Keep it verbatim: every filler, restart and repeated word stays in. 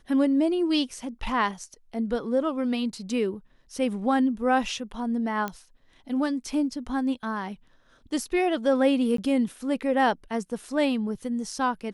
And when many weeks had passed, and but little remained to do, save one brush upon the mouth, and one tint upon the eye, the spirit of the lady again flickered up as the flame within the socket